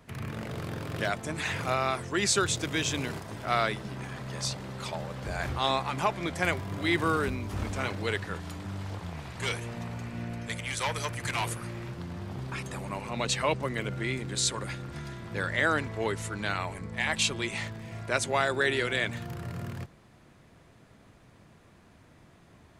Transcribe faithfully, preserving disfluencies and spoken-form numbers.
Captain. Uh, Research Division, or uh, I guess you would call it that. Uh, I'm helping Lieutenant Weaver and Lieutenant Whitaker. Good. They can use all the help you can offer. I don't know how much help I'm gonna be, and just sort of their errand boy for now. And actually, that's why I radioed in.